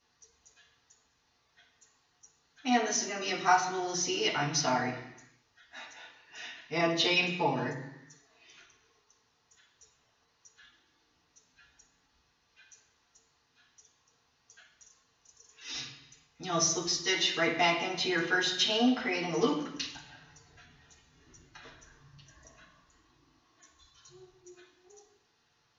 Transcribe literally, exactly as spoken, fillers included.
And this is going to be impossible to see. I'm sorry. And chain four. You'll slip stitch right back into your first chain, creating a loop.